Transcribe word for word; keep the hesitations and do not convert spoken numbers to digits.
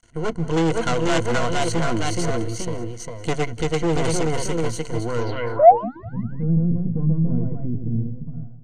You wouldn't believe how God knows giving giving giving sickness to the world.